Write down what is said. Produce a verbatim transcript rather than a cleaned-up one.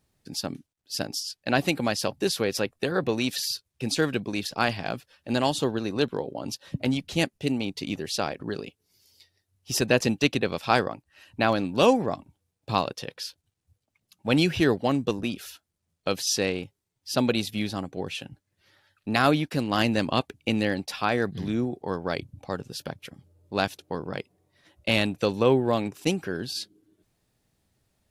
in some sense. And I think of myself this way. It's like there are beliefs, conservative beliefs I have, and then also really liberal ones. And you can't pin me to either side, really. He said that's indicative of high rung. Now, in low rung politics, when you hear one belief of, say, somebody's views on abortion, now you can line them up in their entire blue or right part of the spectrum, left or right. And the low rung thinkers